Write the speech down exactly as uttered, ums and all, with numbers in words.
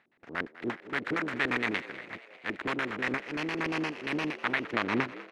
Right? It, it could have been anything. It could have been, no, no, no, no, no, no, no, no, I'm not telling you.